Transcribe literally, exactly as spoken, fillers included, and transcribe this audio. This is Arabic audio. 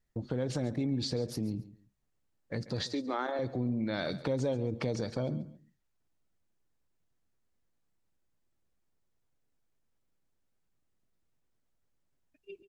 وخلال سنتين مش ثلاث سنين. التشطيب معاه يكون كذا غير كذا، فاهم؟